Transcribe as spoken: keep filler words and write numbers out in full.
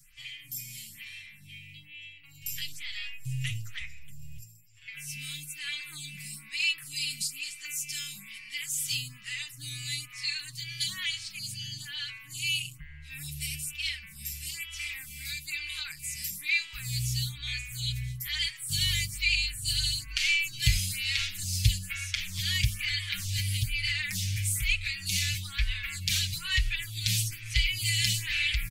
I'm Jenna. I'm Claire. Small town homecoming queen, she's the star in this scene. There's no way to deny she's lovely. Perfect skin, perfect hair, perfume hearts everywhere. Tell myself that inside she's ugly. Let me out the stress, I can't help but hate her. Secretly I wonder if my boyfriend wants to date her.